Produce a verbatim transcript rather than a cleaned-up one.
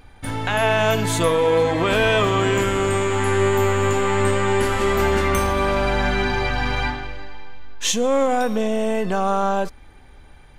And so will you. Sure, I may not